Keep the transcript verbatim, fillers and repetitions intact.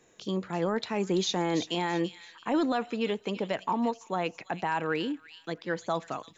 prioritization. And I would love for you to think of it almost like a battery, like your cell phone.